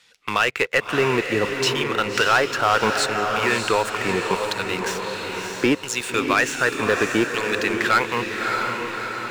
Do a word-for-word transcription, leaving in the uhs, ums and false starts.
Maike Ettling mit ihrem Team an drei Tagen zu mobilen Dorfkliniken unterwegs. Beten Sie für Weisheit in der Begegnung mit den Kranken